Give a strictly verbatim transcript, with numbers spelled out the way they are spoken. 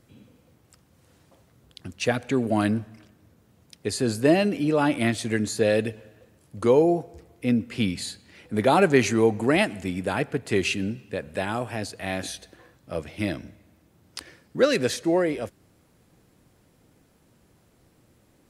chapter one, it says, "Then Eli answered and said, Go in peace, and the God of Israel grant thee thy petition that thou hast asked of him." Really, the story of